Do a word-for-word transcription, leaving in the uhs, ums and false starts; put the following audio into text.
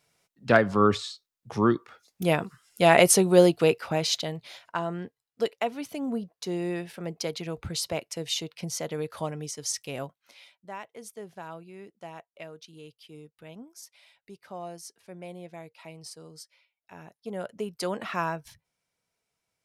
diverse group? Yeah. Yeah, it's a really great question. Um, look, everything we do from a digital perspective should consider economies of scale. That is the value that L G A Q brings, because for many of our councils, uh, you know, they don't have